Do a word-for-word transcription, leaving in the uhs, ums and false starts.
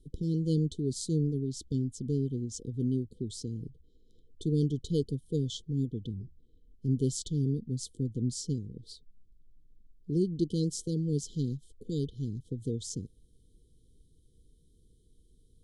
upon them to assume the responsibilities of a new crusade, to undertake a fresh martyrdom, and this time it was for themselves. Leagued against them was half, quite half, of their sect.